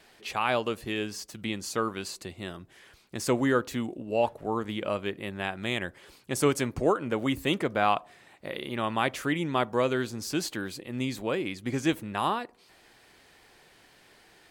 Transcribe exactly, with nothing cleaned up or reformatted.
child of his to be in service to him. And so we are to walk worthy of it in that manner. And so it's important that we think about, you know, am I treating my brothers and sisters in these ways? Because if not,